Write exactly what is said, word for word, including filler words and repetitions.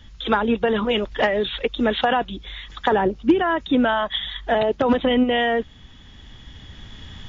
كما علي البلهوين كما الفارابي في القلعه الكبيره كما تو مثلا